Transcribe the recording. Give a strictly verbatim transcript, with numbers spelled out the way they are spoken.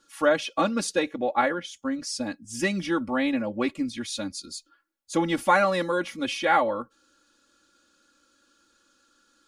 fresh, unmistakable Irish Spring scent zings your brain and awakens your senses. So when you finally emerge from the shower,